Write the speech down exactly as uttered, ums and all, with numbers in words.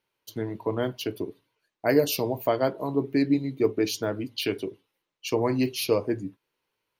نمی‌کنند چطور؟ اگر شما فقط آن را ببینید یا بشنوید چطور؟ شما یک شاهدید